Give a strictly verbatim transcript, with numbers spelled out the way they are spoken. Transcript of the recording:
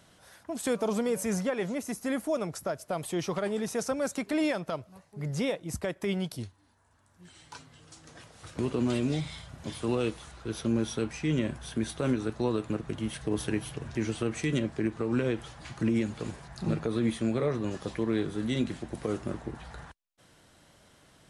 Ну, все это, разумеется, изъяли вместе с телефоном, кстати. Там все еще хранились смс-ки клиентам. Где искать тайники? Вот она ему отсылает смс-сообщение с местами закладок наркотического средства. Те же сообщения переправляют клиентам, наркозависимым гражданам, которые за деньги покупают наркотик.